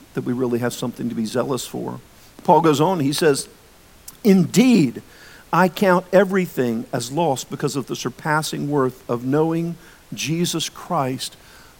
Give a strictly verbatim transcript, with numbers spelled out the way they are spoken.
that we really have something to be zealous for. Paul goes on, he says, indeed, I count everything as lost because of the surpassing worth of knowing Jesus Christ,